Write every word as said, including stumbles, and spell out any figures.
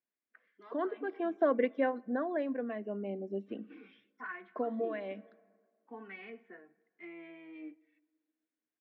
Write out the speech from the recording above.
Nossa, Conta um pouquinho enfim. sobre, que eu não lembro mais ou menos, assim, Tá, tipo como assim, é. começa, eh